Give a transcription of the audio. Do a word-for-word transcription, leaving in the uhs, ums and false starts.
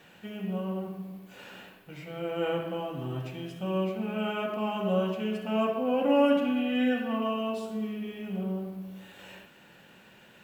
Że Pana czysta, że Pana czysta porodziła.